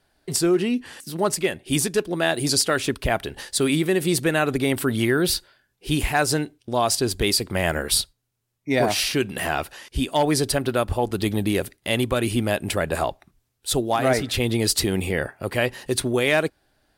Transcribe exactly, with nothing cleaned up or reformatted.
Zoji, once again, he's a diplomat. He's a starship captain. So even if he's been out of the game for years, he hasn't lost his basic manners. Yeah. Or shouldn't have. He always attempted to uphold the dignity of anybody he met and tried to help. So why right. is he changing his tune here? Okay. It's way out of